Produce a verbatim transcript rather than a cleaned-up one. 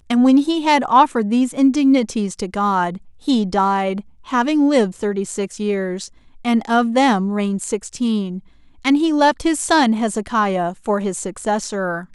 And when he had offered these indignities to God, he died, having lived thirty-six years, and of them reigned sixteen. And he left his son Hezekiah for his successor.